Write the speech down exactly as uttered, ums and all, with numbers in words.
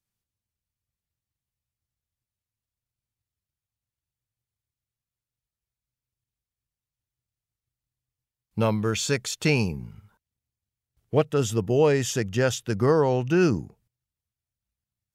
Number sixteen. What does the boy suggest the girl do?